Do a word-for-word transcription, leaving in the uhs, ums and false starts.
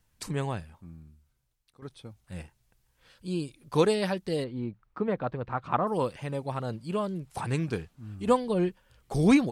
투명화예요. 음. 그렇죠. 예. 이 거래할 때 이 금액 같은 거 다 가로로 해내고 하는 이런 관행들 음. 이런 걸 거의 못